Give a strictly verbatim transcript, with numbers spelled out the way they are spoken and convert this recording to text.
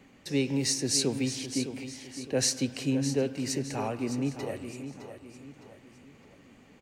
Deswegen ist es so wichtig, dass die Kinder diese Tage miterleben.